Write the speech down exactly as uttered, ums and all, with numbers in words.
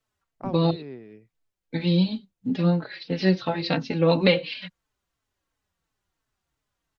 Ah Bon, ouais. oui, donc les heures de travail sont assez longues, mais